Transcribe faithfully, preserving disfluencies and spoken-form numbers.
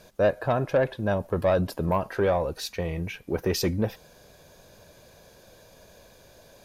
That contract now provides the Montreal Exchange with a significant